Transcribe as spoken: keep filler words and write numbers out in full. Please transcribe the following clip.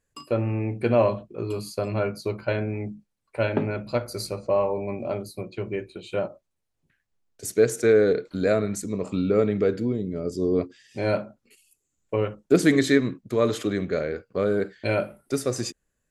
Dann, genau, also es ist dann halt so kein, keine Praxiserfahrung und alles nur theoretisch, ja. Das beste Lernen ist immer noch Learning by Doing. Also Ja, voll. deswegen ist eben duales Studium geil, weil Ja, das, was ich